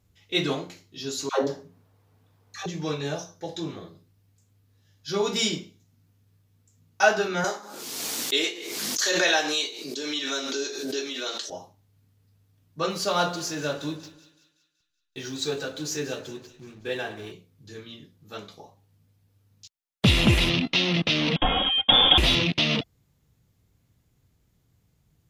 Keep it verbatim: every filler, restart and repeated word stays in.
Et donc, je souhaite que du bonheur pour tout le monde. Je vous dis à demain et très belle année deux mille vingt-deux deux mille vingt-trois. Bonne soirée à tous et à toutes. Et je vous souhaite à tous et à toutes une belle année deux mille vingt-trois.